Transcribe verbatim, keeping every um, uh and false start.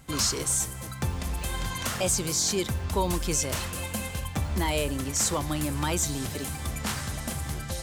Clichês. É se vestir como quiser. Na Hering, sua mãe é mais livre.